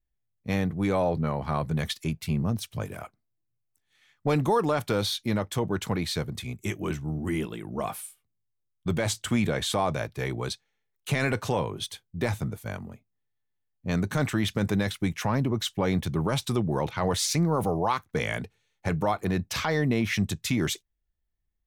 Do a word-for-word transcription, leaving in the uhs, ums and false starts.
And we all know how the next eighteen months played out. When Gord left us in October twenty seventeen, it was really rough. The best tweet I saw that day was, "Canada closed, death in the family." And the country spent the next week trying to explain to the rest of the world how a singer of a rock band had brought an entire nation to tears.